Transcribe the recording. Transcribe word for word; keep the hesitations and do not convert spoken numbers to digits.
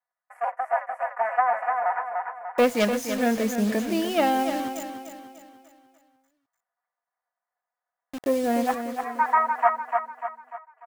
trescientos sesenta y cinco días.